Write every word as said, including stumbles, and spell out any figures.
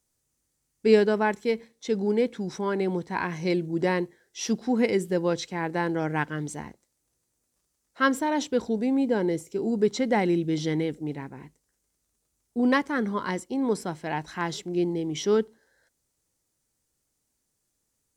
به یاد آورد که چگونه طوفان متأهل بودن شکوه ازدواج کردن را رقم زد. همسرش به خوبی می دانست که او به چه دلیل به ژنو می رود. او نه تنها از این مسافرت خشمگین نمی شد،